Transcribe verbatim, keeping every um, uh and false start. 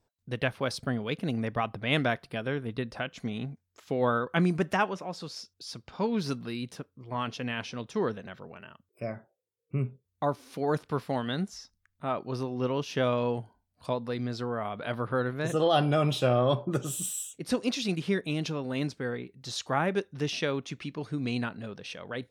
the Deaf West Spring Awakening, they brought the band back together. They did Touch Me for, I mean, but that was also s- supposedly to launch a national tour that never went out. Fair. Hmm. Our fourth performance uh, was a little show called Les Miserables. Ever heard of it? It's a little unknown show. It's so interesting to hear Angela Lansbury describe the show to people who may not know the show, right?